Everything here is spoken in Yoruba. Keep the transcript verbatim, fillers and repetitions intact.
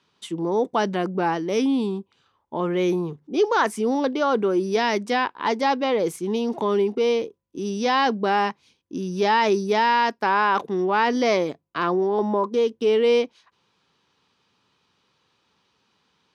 ṣùgbọ́n ó padà gbà lẹ́yìn ọ̀rẹyìn. Nígbà tí wọ́n dé ọ̀dọ̀ ìyá ajá, ajá bẹ̀rẹ̀ sí ní kọrin pé ìyá àgbà, ìyá ìyá takùn wálẹ̀, àwọn ọmọ kékeré